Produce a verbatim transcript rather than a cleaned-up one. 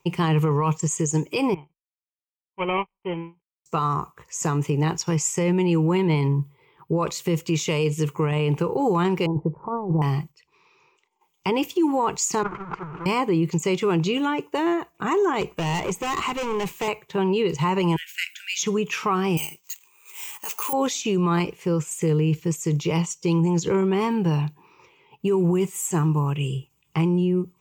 kind of eroticism in it will often spark something. That's why so many women watched Fifty Shades of Grey and thought, oh, I'm going to try that. And if you watch something together, you can say to one, do you like that? I like that. Is that having an effect on you? It's having an effect on me. Should we try it? Of course, you might feel silly for suggesting things. Remember, you're with somebody and you